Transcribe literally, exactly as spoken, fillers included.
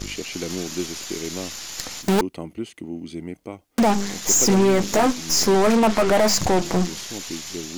Vous cherchez l'amour désespérément, d'autant plus que vous vous aimez pas. Да, Света сложно по гороскопу.